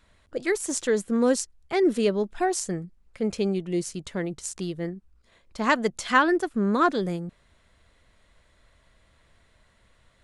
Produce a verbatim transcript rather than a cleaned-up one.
"But your sister is the most enviable person," continued Lucy, turning to Stephen, "to have the talent of modelling."